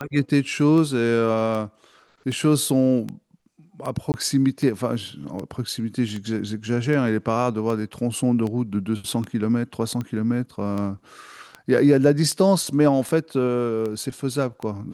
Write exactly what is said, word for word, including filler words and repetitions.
gaieté de choses et euh, les choses sont à proximité. Enfin, je- à proximité, j'exa- j'exagère. Il n'est pas rare de voir des tronçons de route de deux cents kilomètres, trois cents kilomètres. Il y a, il y a de la distance, mais en fait, euh, c'est faisable, quoi.